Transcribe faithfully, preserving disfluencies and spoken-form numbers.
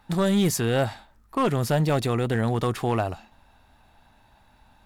论一死，各种三教九流的人物都出来了。